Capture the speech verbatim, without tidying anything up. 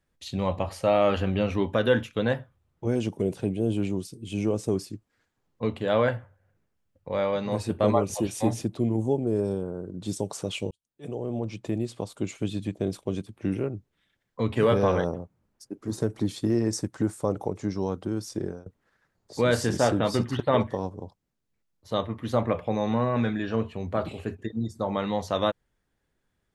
Sinon, à part ça, j'aime bien jouer au paddle, tu connais? Ouais, je connais très bien, je joue, je joue à ça aussi. Ok, ah ouais? Ouais, ouais, non, Ouais, c'est c'est pas pas mal, mal. C'est c'est- franchement. c'est tout nouveau, mais euh, disons que ça change énormément du tennis parce que je faisais du tennis quand j'étais plus jeune. Ok, Et ouais, pareil. euh, c'est plus simplifié, c'est plus fun quand tu joues à deux. C'est euh, c'est Ouais, c'est c'est- ça, c'est c'est un peu c'est plus très bien simple. par rapport. C'est un peu plus simple à prendre en main. Même les gens qui n'ont pas trop fait de tennis, normalement, ça va.